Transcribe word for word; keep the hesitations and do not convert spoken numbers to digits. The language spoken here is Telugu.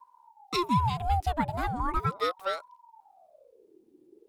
ఇది నిర్మించబడిన మూడవ గేట్వే.